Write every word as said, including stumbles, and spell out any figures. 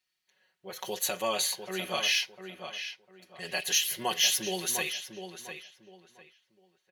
What's called Tzavas Harivash, and that's a much smaller seif.